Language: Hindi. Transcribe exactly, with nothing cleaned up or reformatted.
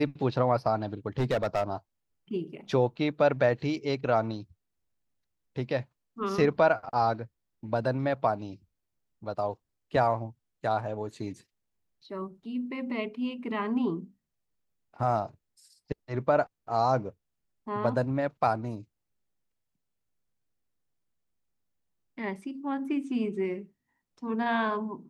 पूछ रहा हूँ, आसान है बिल्कुल, ठीक है बताना। ठीक है। चौकी पर बैठी एक रानी, ठीक है, हाँ। सिर पर आग, बदन में पानी, बताओ क्या हूँ, क्या है वो चीज। चौकी पे बैठी एक रानी, हाँ, सिर पर आग, हाँ। बदन में पानी। ऐसी कौन सी चीज है, थोड़ा